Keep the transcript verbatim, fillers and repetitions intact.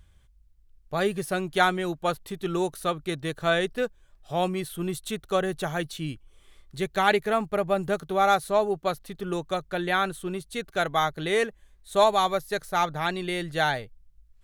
पैघ सङ्ख्यामे उपस्थित लोकसभकेँ देखैत हम ई सुनिश्चित करय चाहैत छी जे कार्यक्रम प्रबन्धक द्वारा सभ उपस्थित लोकक कल्याण सुनिश्चित करबाक लेल सभ आवश्यक सावधानी लेल जाय।